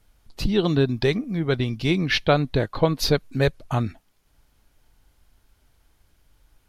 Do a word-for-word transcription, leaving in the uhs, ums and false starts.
Interpretierenden Denken über den Gegenstand der Concept Map an.